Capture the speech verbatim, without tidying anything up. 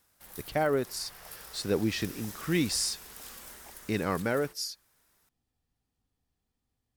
the carrots, so that we should increase in our merits.